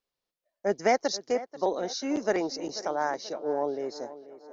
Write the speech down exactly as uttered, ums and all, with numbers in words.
It wetterskip wol in suveringsinstallaasje oanlizze.